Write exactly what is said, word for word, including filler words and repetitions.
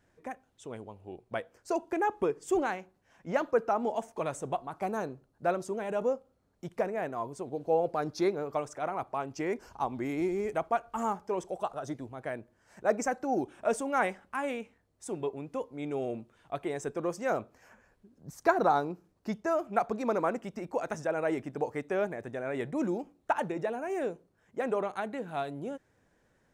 dekat Sungai Huanghu. Baik. So, kenapa sungai? Yang pertama, of course lah, sebab makanan. Dalam sungai ada apa? Ikan kan? So, korang pancing, kalau sekarang lah pancing, ambil, dapat, ah terus kokak kat situ, makan. Lagi satu, uh, sungai, air, sumber untuk minum. Okey, yang seterusnya. Sekarang, kita nak pergi mana-mana, kita ikut atas jalan raya. Kita bawa kereta, naik atas jalan raya. Dulu, tak ada jalan raya. Yang diorang ada hanya